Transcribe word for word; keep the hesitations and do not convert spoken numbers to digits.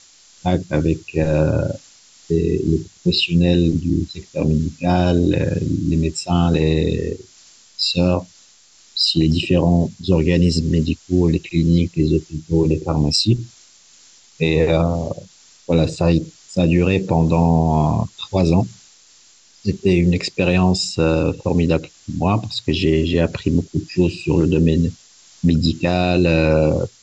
avec euh, les, les professionnels du secteur médical, les médecins, les sœurs, si les différents organismes médicaux, les cliniques, les hôpitaux, les pharmacies. Et euh, voilà, ça, ça a duré pendant trois ans. C'était une expérience euh, formidable pour moi parce que j'ai, j'ai appris beaucoup de choses sur le domaine médical, euh,